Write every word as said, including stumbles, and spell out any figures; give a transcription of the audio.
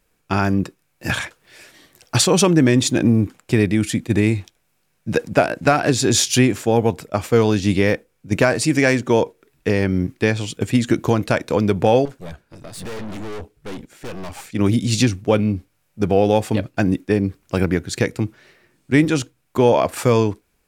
And ugh, I saw somebody mention it in Kerrydeal Street today. That that that is as straightforward a foul as you get. The guy, see if the guy's got um, Dessers, if he's got contact on the ball, yeah, that's then you go, right, fair enough. You know, he, he's just won the ball off him, yep. and then Lagerbielke's kicked him. Rangers got a foul